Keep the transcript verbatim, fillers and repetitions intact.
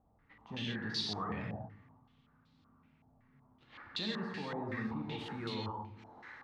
Gender dysphoria. Gender dysphoria is when people feel